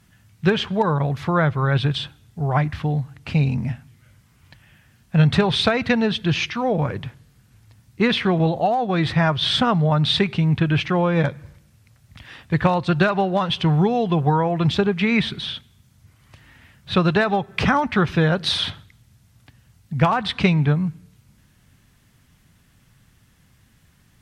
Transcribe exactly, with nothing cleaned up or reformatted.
this world forever as its rightful king. And until Satan is destroyed, Israel will always have someone seeking to destroy it, because the devil wants to rule the world instead of Jesus. So the devil counterfeits God's kingdom